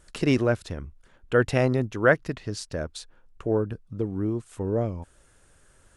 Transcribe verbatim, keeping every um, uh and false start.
Kitty left him. D'Artagnan directed his steps toward the Rue Férou.